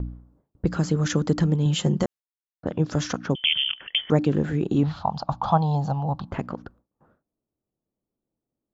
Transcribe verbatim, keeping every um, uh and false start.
because it will show determination that the infrastructure regulatory forms of cronyism will be tackled.